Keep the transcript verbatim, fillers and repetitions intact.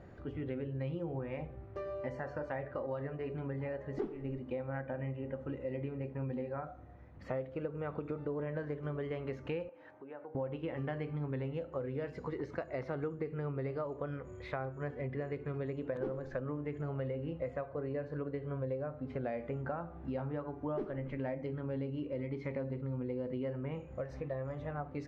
कुछ भी रिवील नहीं हुए हैं। ऐसा इसका साइड का ओवरव्यू देखने को मिल जाएगा, three sixty degree camera, turn indicator full LED में देखने को मिलेगा। साइड के लुक में आपको जो डोर हैंडल देखने को मिल जाएंगे इसके, वो भी आपको बॉडी के अंदर देखने को मिलेंगे। और रियर से कुछ इसका ऐसा लुक देखने को मिलेगा। ओपन शार्पनेस एंटीना देखने को मिलेगी, पैनोरामिक सनरूफ देखने को मिलेगी। ऐसा आपको रियर से लुक देखने को मिलेगा। पीछे लाइटिंग का यहाँ भी आपको पूरा कनेक्टेड लाइट देखने को मिलेगी, एलईडी सेटअप देखने को मिलेगा रियर में। और इसके डायमेंशन आपकी